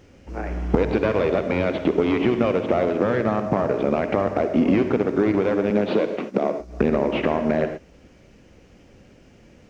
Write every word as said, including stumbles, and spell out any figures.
Incidentally, let me ask you, well, you, you noticed I was very nonpartisan. I talk, I, you could have agreed with everything I said about, you know, strong man.